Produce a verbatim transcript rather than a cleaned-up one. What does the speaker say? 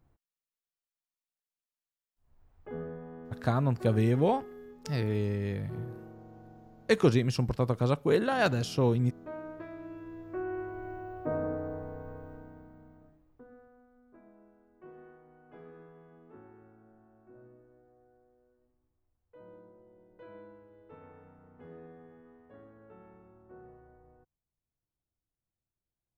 la Canon che avevo, e, e così mi sono portato a casa quella e adesso inizio.